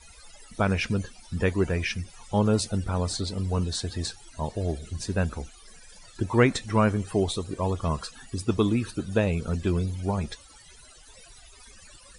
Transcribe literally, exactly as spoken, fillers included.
Banishment and degradation, honours and palaces and wonder cities are all incidental. The great driving force of the oligarchs is the belief that they are doing right.